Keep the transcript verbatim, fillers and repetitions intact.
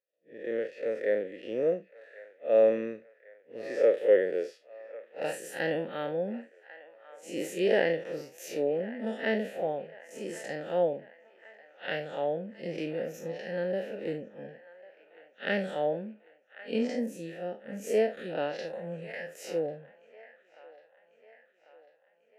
Hier. Ähm, das ist auch folgendes. Was ist eine Umarmung? Sie ist weder eine Position noch eine Form. Sie ist ein Raum. Ein Raum, in dem wir uns miteinander verbinden. Ein Raum intensiver und sehr privater Kommunikation.